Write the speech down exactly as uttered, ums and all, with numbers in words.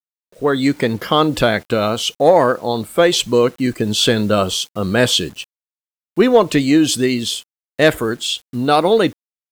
where you can contact us, or on Facebook you can send us a message. We want to use these efforts not only